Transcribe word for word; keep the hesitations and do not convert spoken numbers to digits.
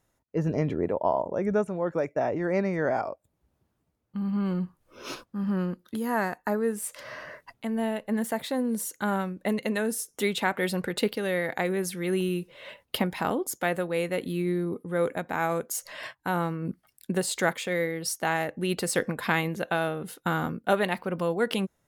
is an injury at all. Like, it doesn't work like that. You're in or you're out. Mm-hmm. Mm-hmm. Yeah, I was in the in the sections, um, and in those three chapters in particular, I was really compelled by the way that you wrote about um, the structures that lead to certain kinds of um, of inequitable working